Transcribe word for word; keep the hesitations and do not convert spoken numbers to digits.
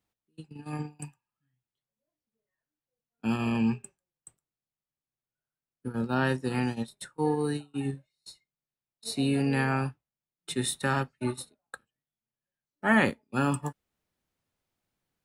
the normal. Um, you realize the internet is totally used. See you now to stop using. Alright, well.